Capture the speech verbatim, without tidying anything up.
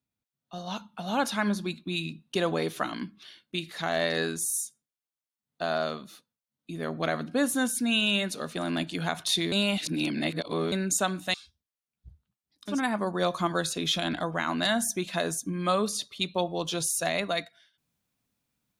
a lot, a lot of times we, we get away from because of either whatever the business needs or feeling like you have to in something. I want to have a real conversation around this because most people will just say like,